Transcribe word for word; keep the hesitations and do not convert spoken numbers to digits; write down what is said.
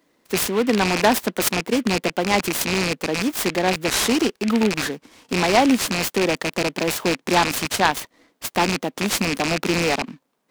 то сегодня нам удастся посмотреть на это понятие семейной традиции гораздо шире и глубже. И моя личная история, которая происходит прямо сейчас, станет отличным тому примером.